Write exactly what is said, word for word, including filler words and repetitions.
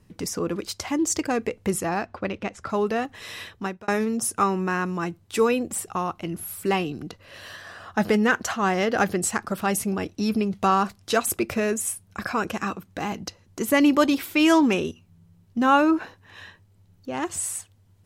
disorder, which tends to go a bit berserk when it gets colder. My bones, oh man, my joints are inflamed. I've been that tired, I've been sacrificing my evening bath just because I can't get out of bed. Does anybody feel me? No? Yes?